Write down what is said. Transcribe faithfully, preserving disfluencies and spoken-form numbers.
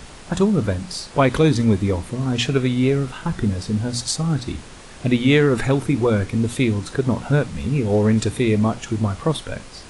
At all events, by closing with the offer, I should have a year of happiness in her society, and a year of healthy work in the fields could not hurt me, or interfere much with my prospects.